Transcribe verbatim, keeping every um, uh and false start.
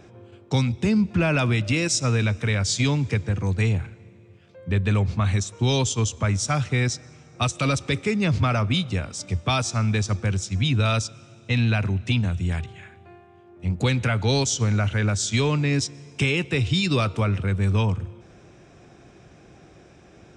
Contempla la belleza de la creación que te rodea, desde los majestuosos paisajes hasta las pequeñas maravillas que pasan desapercibidas en la rutina diaria. Encuentra gozo en las relaciones que he tejido a tu alrededor.